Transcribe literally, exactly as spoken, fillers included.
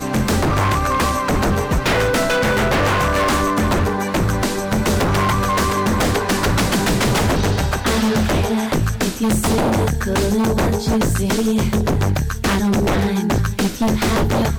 If you're cynical in what you see, I don't mind if you have your